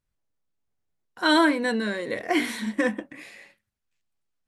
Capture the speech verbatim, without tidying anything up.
Aynen öyle.